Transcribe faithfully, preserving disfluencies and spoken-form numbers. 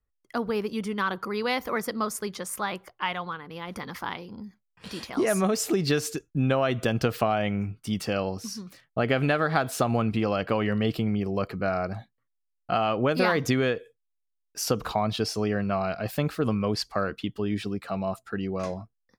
a way that you do not agree with, or is it mostly just like, I don't want any identifying details? Yeah, mostly just no identifying details. Mm-hmm. Like, I've never had someone be like, oh, you're making me look bad. Uh, whether yeah. I do it subconsciously or not, I think for the most part, people usually come off pretty well.